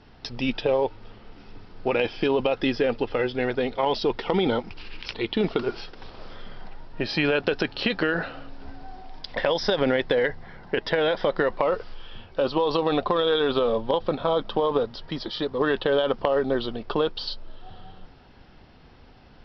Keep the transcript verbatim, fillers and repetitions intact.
to detail what I feel about these amplifiers and everything. Also coming up, stay tuned for this. You see that? That's a Kicker L seven right there. We're going to tear that fucker apart. As well as over in the corner there, there's a Wolfenhag twelve. That's a piece of shit, but we're going to tear that apart. And there's an Eclipse